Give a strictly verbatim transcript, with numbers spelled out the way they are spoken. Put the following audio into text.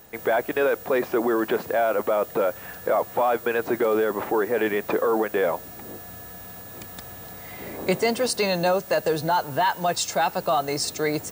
Back into that place that we were just at about, uh, about five minutes ago there before we headed into Irwindale. It's interesting to note that there's not that much traffic on these streets.